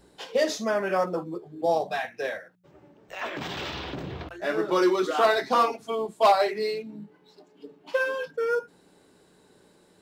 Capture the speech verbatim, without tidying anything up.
Kiss mounted on the wall back there. Everybody was trying to kung fu fighting.